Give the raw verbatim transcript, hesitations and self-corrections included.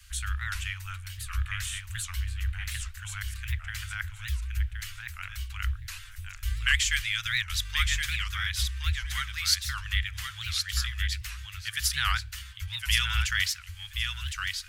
or R J eleven, or R J eleven, for some reason your package was coax connector in the back of it, connector in the back of it, whatever. Make sure the other end was plugged into the device, or at least terminated one of the receivers. If it's not, you won't be able to trace it. You won't be able to trace it.